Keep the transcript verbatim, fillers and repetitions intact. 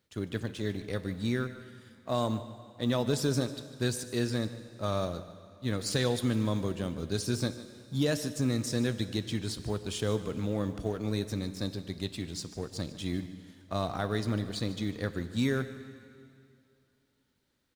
to a different charity every year. Um, and y'all, this isn't, this isn't, uh, you know, salesman mumbo jumbo. This isn't, yes, it's an incentive to get you to support the show, but more importantly, it's an incentive to get you to support Saint Jude. Uh, I raise money for Saint Jude every year.